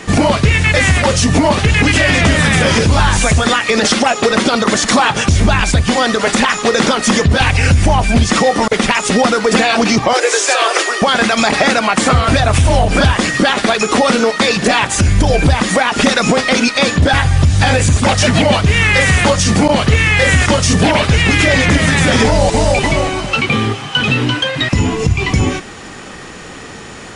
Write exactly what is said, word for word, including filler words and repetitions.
want. It's what you want. We came to give it to you. Blast like we're lightning and strike with a thunderous clap. Smash like you're under attack with a gun to your back. Far from these corporate cats, water it down when you heard of the sound. Rewinded, I'm ahead of my time. Better fall back, back like recording on A D A X. Throw back rap here to bring eighty-eight back. And it's what you want. It's what you want. It's what you want. We came to give it to you.